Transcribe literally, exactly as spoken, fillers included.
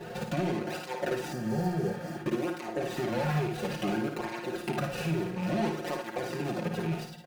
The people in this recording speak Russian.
И основное, при этом усиляется, что они проводят стукачи. Вот как последовательность.